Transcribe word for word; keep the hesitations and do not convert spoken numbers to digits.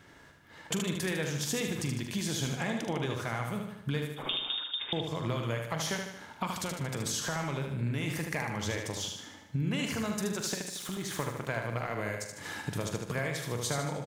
Toen in tweeduizend zeventien de kiezers hun eindoordeel gaven, bleef volger Lodewijk Asscher achter met een schamele negen kamerzetels. negenentwintig zetels verlies voor de Partij van de Arbeid. Het was de prijs voor het samen